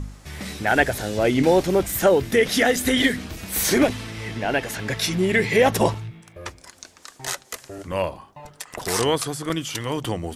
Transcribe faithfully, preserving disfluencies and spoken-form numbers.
ナナカさんは妹の千紗を溺愛している。つまりナナカさんが気に入る部屋とは。なあ、これはさすがに違うと思う。